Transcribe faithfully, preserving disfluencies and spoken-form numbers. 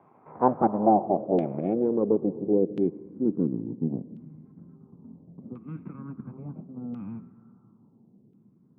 Он поделился своим мнением об этой ситуации и указал его. С одной стороны, конечно,